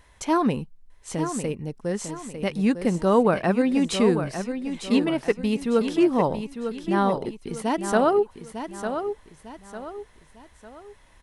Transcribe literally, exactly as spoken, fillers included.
Tell me, says Saint Nicholas, that you can go wherever you choose, even if it be through a keyhole. Now, is that so? Is that so? Is that so? Is that so?